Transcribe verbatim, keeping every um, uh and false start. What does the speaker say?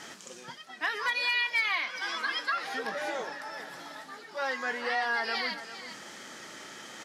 Vamos Mariana! Vai Mariana! Muito...